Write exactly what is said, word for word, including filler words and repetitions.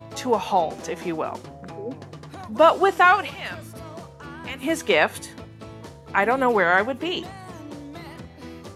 to a halt, if you will. Mm-hmm. But without him and his gift, I don't know where I would be.